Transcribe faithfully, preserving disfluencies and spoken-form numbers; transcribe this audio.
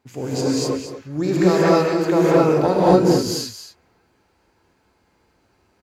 forty-six. We've got, we've got abundance.